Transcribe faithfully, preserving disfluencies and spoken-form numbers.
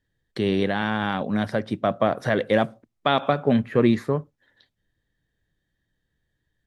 que era una salchipapa, o sea, era papa con chorizo